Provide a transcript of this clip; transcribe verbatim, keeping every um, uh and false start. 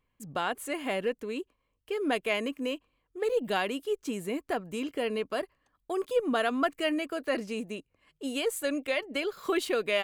اس بات سے حیرت ہوئی کہ میکینک نے میری گاڑی کی چیزیں تبدیل کرنے پر ان کی مرمت کرنے کو ترجیح دی۔ یہ سن کر دل خوش ہو گیا۔